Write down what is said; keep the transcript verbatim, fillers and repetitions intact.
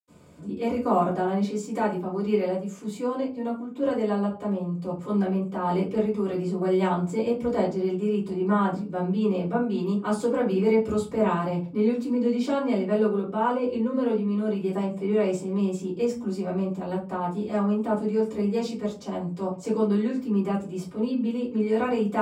e ricorda la necessità di favorire la diffusione di una cultura dell'allattamento, fondamentale per ridurre disuguaglianze e proteggere il diritto di madri, bambine e bambini a sopravvivere e prosperare. Negli ultimi dodici anni a livello globale il numero di minori di età inferiore ai sei mesi esclusivamente allattati è aumentato di oltre il dieci per cento. Secondo gli ultimi dati disponibili, migliorare i